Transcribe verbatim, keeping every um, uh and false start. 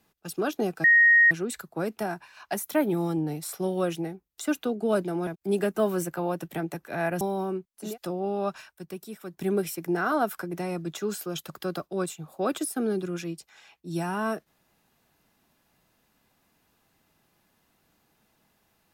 Возможно, я кажусь какой-то отстраненной, сложной, все что угодно, может, не готова за кого-то прям так, э, но что вот таких вот прямых сигналов, когда я бы чувствовала, что кто-то очень хочет со мной дружить, я